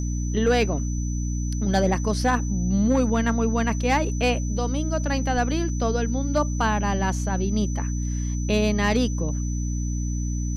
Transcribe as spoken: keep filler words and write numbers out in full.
Luego, una de las cosas muy buenas, muy buenas que hay es domingo treinta de abril, todo el mundo para la Sabinita en Arico.